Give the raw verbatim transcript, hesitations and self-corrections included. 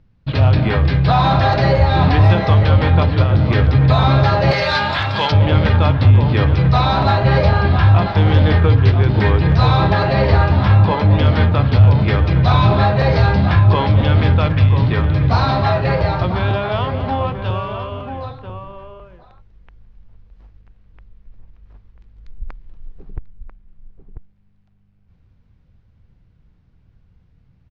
Flag you. Mister come here make a flag you. Come here make a beat you. I feel me little baby good. Come here make a flag you. Come here make a beat you. I feel like I'm